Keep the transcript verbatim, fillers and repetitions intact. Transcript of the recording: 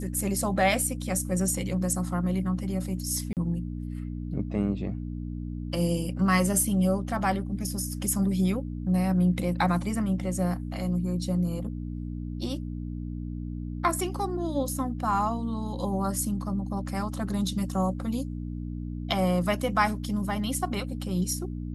se ele soubesse que as coisas seriam dessa forma, ele não teria feito esse filme. Entendi. É, mas assim, eu trabalho com pessoas que são do Rio, né? A minha empresa, a matriz da minha empresa é no Rio de Janeiro. E assim como São Paulo, ou assim como qualquer outra grande metrópole, é, vai ter bairro que não vai nem saber o que que é isso.